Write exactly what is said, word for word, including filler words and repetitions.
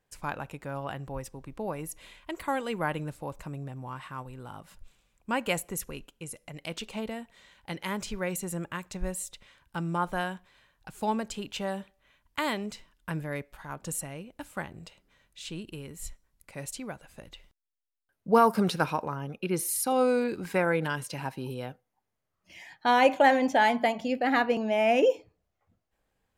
Fight Like a Girl and Boys Will Be Boys, and currently writing the forthcoming memoir, How We Love. My guest this week is an educator, an anti-racism activist, a mother, a former teacher, and, I'm very proud to say, a friend. She is Kirsty Rutherford. Welcome to the hotline. It is so very nice to have you here. Hi, Clementine. Thank you for having me.